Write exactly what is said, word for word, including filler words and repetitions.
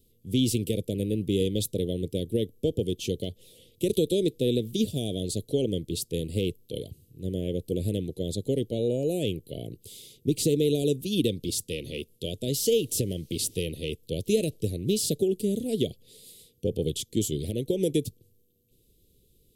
viisinkertainen N B A-mestarivalmentaja Greg Popovich, joka kertoi toimittajille vihaavansa kolmen pisteen heittoja. Nämä eivät ole hänen mukaansa koripalloa lainkaan. Miksei meillä ole viiden pisteen heittoa tai seitsemän pisteen heittoa? Tiedättehän, missä kulkee raja? Popovich kysyi. Hänen kommentit